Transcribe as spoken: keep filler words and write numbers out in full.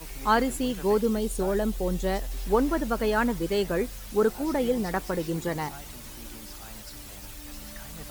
அரிசி, கோதுமை, சோளம் போன்ற ஒன்பது வகையான விதைகள் ஒரு கூடையில் நடப்படுகின்றன.